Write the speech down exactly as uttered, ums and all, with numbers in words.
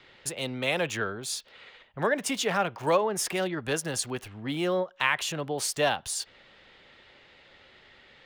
and managers, and we're going to teach you how to grow and scale your business with real actionable steps.